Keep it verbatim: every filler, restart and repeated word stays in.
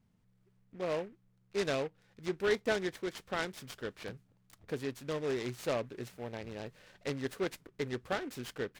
Well, you know, if you break down your Twitch Prime subscription, because it's normally a sub is four ninety-nine, and your Twitch and your Prime subscription